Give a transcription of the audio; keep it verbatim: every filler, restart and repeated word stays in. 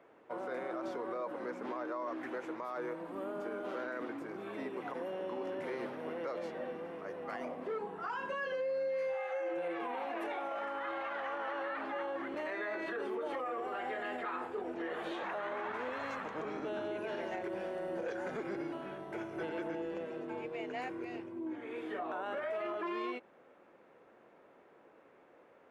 I'm saying I show love for Mister Maya, R I P Mister Maya, to his family, to his people coming from Goose and Mean production. Like bang. You ugly! And that's just what you look like in that costume, bitch. You been laughing?